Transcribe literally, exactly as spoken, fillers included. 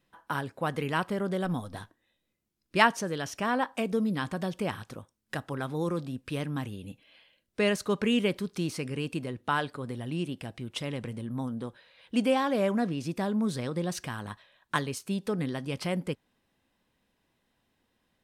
al Quadrilatero della Moda. Piazza della Scala è dominata dal teatro, capolavoro di Pier Marini. Per scoprire tutti i segreti del palco della lirica più celebre del mondo, l'ideale è una visita al Museo della Scala, allestito nell'adiacente